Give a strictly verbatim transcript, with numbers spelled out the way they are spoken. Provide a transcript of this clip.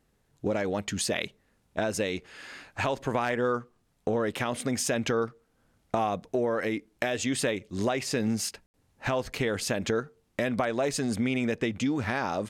what I want to say as a health provider or a counseling center uh, or a, as you say, licensed healthcare center. And by licensed, meaning that they do have